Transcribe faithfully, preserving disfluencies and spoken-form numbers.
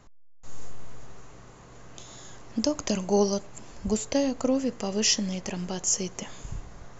доктор голод густая кровь и повышенные тромбоциты